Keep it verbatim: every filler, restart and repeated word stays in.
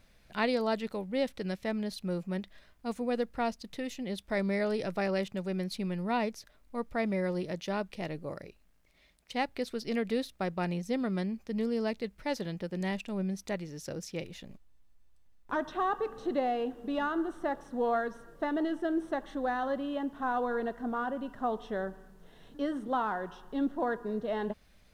ideological rift in the feminist movement over whether prostitution is primarily a violation of women's human rights or primarily a job category. Chapkus was introduced by Bonnie Zimmerman, the newly elected president of the National Women's Studies Association. Our topic today, Beyond the Sex Wars, Feminism, Sexuality, and Power in a Commodity Culture, is large, important, and